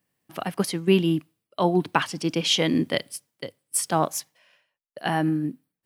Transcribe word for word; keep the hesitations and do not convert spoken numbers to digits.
I've got a really old battered edition that that starts um,